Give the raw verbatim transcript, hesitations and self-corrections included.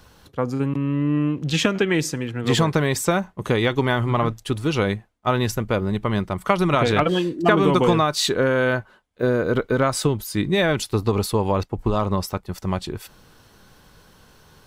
Sprawdzę. Dziesiąte miejsce mieliśmy go. Dziesiąte miejsce? Okej, okay, ja go miałem chyba nawet ciut wyżej, ale nie jestem pewny, nie pamiętam. W każdym razie okay, my, chciałbym dokonać e, e, reasumpcji. Nie wiem, czy to jest dobre słowo, ale jest popularne ostatnio w temacie... W